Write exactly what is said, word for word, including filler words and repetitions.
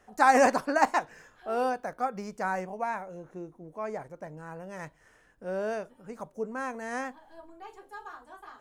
ใจเลยตอนแรกเออแต่ก็ดีใจเพราะว่าเออคือกูก็อยากจะแต่งงานแล้วไงเออเฮ้ยขอบคุณมากนะเออมึงได้ชุดเจ้าบ่าวเจ้าสาว